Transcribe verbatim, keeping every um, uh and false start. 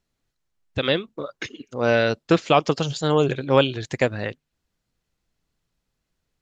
تمام. والطفل عنده تلتاشر سنه هو اللي هو اللي ارتكبها يعني.